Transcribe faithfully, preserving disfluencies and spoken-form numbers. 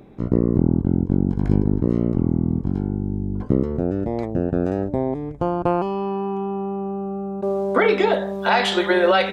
Pretty good. I actually really like it.